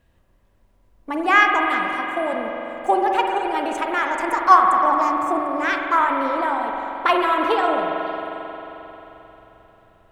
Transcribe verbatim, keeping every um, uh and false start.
มันยากตรงไหนคะคุณคุณก็แค่คืนเงินดิฉันมาแล้วฉันจะออกจากโรงแรมคุณณตอนนี้เลยไปนอนที่อื่น